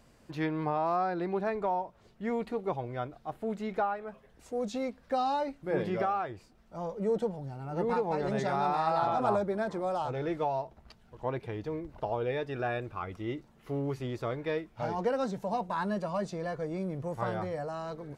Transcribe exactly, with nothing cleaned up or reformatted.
全唔係，你冇聽過 YouTube 嘅紅人阿夫之佳咩？夫之佳咩？夫之佳哦 ，YouTube 紅人係咪？佢拍拍影相㗎嘛。嗱，今日裏邊咧做咗嗱，我哋呢個我哋其中代理一隻靚牌子富士相機。係，我記得嗰時復刻版咧就開始咧，佢已經 improve 翻啲嘢啦。咁